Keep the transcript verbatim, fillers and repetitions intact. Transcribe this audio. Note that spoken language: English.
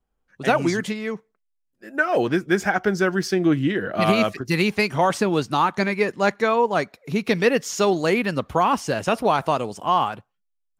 Was that weird to you? No, this this happens every single year. Did he, uh, did he think Harsin was not going to get let go? Like, he committed so late in the process. That's why I thought it was odd.